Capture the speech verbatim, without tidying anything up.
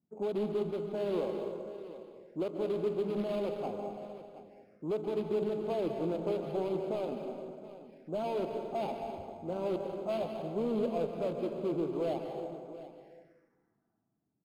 Look what he did to Pharaoh. Look what he did to the Amalekites. Look what he did in the plagues and the firstborn sons. Now it's us. Now it's us. We are subject to his wrath.